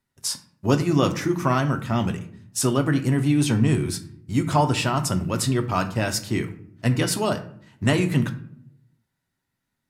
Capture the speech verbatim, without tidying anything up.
Whether you love true crime or comedy, celebrity interviews or news, you call the shots on what's in your podcast queue. And guess what? Now you can...